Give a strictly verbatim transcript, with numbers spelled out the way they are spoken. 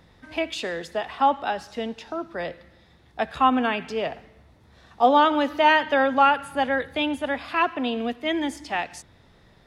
pictures that help us to interpret a common idea. Along with that, there are lots that are things that are happening within this text